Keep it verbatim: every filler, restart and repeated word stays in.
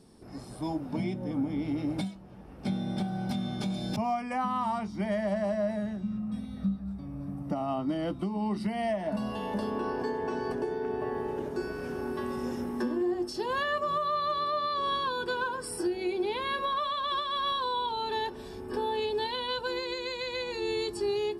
з убитими поляже, та не дуже. Тече вода, синє море, та й не витікає.